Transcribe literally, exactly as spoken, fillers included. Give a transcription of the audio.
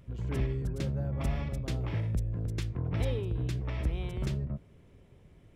the street with that bomb in my hand. Hey, man.